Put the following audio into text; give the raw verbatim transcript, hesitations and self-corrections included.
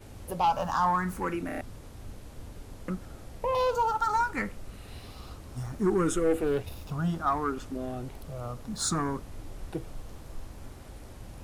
about an hour and forty minutes. It was a little bit longer. Yeah, it was over three hours long. Uh, so